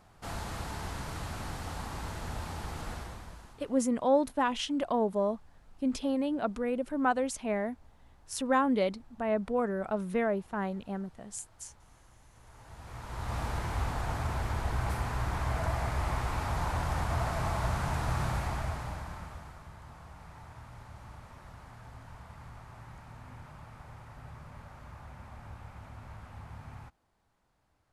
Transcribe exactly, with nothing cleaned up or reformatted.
It was an old-fashioned oval containing a braid of her mother's hair, surrounded by a border of very fine amethysts.